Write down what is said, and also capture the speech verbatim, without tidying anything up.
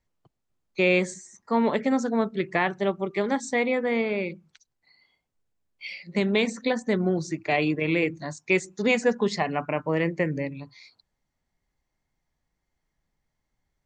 que es como, es que no sé cómo explicártelo, porque es una serie de, de mezclas de música y de letras, que es- tú tienes que escucharla para poder entenderla.